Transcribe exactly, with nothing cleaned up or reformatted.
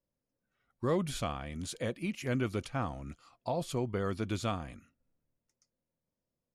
Road signs at each end of the town also bear the design.